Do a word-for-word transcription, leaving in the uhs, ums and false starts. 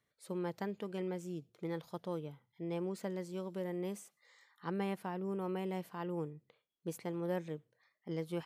ثم تنتج المزيد من الخطايا، الناموس الذي يخبر الناس عما يفعلون وما لا يفعلون، مثل المدرب الذي